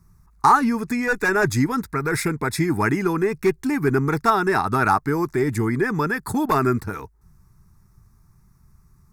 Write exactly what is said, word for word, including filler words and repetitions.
આ યુવતીએ તેના જીવંત પ્રદર્શન પછી વડીલોને કેટલી વિનમ્રતા અને આદર આપ્યો તે જોઈને મને ખૂબ આનંદ થયો.